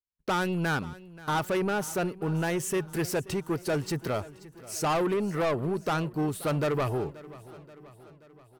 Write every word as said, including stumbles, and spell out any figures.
ताङ नाम आफैमा सन् उन्नाइस सय त्रिसठी को चलचित्र साओलिन र वु ताङको सन्दर्भ हो।